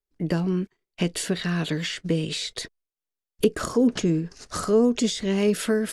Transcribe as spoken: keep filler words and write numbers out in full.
dan het verradersbeest. Ik groet u, grote schrijver